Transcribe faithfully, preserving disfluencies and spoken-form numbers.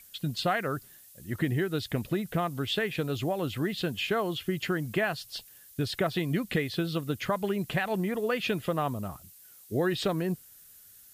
Insider, and you can hear this complete conversation as well as recent shows featuring guests discussing new cases of the troubling cattle mutilation phenomenon. Worrisome in